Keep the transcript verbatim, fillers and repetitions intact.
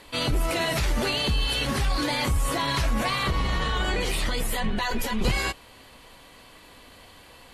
About to